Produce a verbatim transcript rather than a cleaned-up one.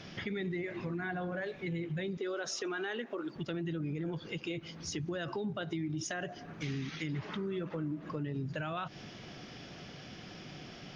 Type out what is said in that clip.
régimen de jornada laboral es de veinte horas semanales, porque justamente lo que queremos es que se pueda compatibilizar el, el estudio con, con el trabajo.